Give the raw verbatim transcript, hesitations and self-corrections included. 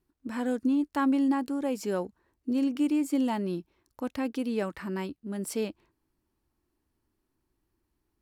भारतनि तामिलनाडु रायजोआव नीलगिरि जिल्लानि क'थागिरिआव थानाय मोनसे